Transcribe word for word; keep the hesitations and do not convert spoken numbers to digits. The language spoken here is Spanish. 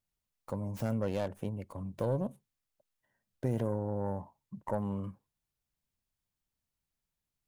comenzando ya al fin de con todo, pero con